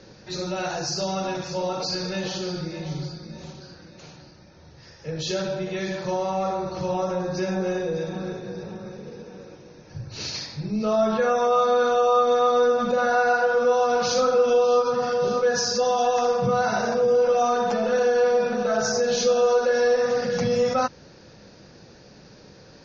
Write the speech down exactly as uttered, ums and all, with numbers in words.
تو لحظان فاطمه شدیم، امشب دیگه کار کار دمه. ناگهان در وا شد و مسوار پهلو را گرفت، دست شعله بیمه